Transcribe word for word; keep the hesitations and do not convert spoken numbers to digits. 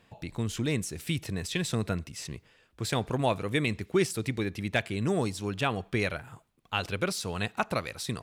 consulenze, fitness, ce ne sono tantissimi. Possiamo promuovere ovviamente questo tipo di attività che noi svolgiamo per altre persone attraverso i nostri